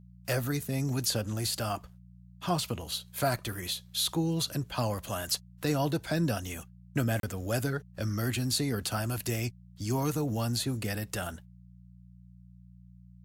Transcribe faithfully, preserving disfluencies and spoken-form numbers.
everything would suddenly stop. Hospitals, factories, schools, and power plants, they all depend on you. No matter the weather, emergency, or time of day, you're the ones who get it done.